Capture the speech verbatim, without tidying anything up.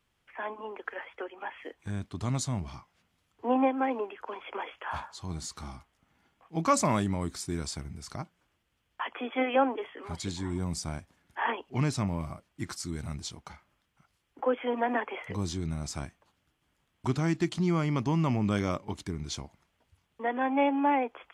さんにんで暮らしております。えー、と旦那さんはにねんまえに離婚しました。あ、そうですか。お母さんは今おいくつでいらっしゃるんですか？はちじゅうよんです。はちじゅうよんさい。はい。お姉様はいくつ上なんでしょうか？ごじゅうななです。ごじゅうななさい。具体的には今どんな問題が起きてるんでしょう？ななねんまえ